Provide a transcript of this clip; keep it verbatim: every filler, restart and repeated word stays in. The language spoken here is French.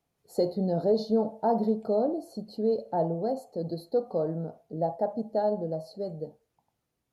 C'est une région agricole située à l'ouest de Stockholm, la capitale de la Suède.